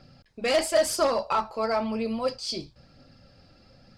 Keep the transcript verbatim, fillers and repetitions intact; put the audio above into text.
Mbese so akora murimo ki?